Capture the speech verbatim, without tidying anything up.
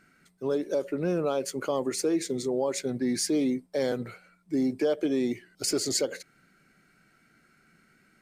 In late afternoon, I had some conversations in Washington, D C, and the Deputy Assistant Secretary